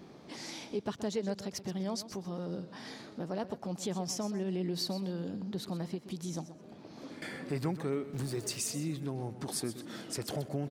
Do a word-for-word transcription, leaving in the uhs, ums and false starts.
et partager notre expérience pour, euh, ben voilà, pour qu'on tire ensemble les leçons de, de ce qu'on a fait depuis dix ans. Et donc, euh, vous êtes ici donc, pour ce, cette rencontre